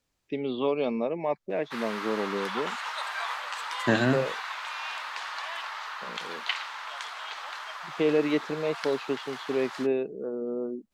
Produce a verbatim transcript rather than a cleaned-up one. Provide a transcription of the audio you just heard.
Gittiğimiz zor yanları maddi açıdan zor oluyordu. Hı hı. İşte e, bir şeyleri getirmeye çalışıyorsun sürekli. E,